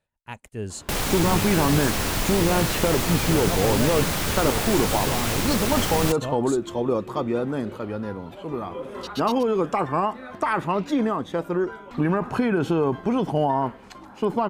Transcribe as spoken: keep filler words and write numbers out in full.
actors. 这张非常嫩，中间切的必须要薄，你要切的厚的话吧，你怎么炒你也炒不了，炒不了特别嫩，特别那种，是不是？然后这个大肠，大肠尽量切丝儿，里面配的是不是葱啊？是蒜。